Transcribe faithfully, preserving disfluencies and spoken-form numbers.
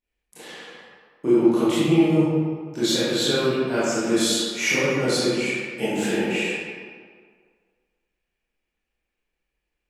We will continue this episode after this short message in Finnish.